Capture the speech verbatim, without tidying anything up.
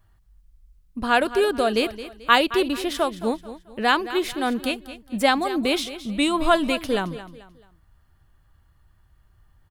ভারতীয় দলের আইটি বিশেষজ্ঞ রামকৃষ্ণনকে যেমন বেশ বিহ্বল দেখলাম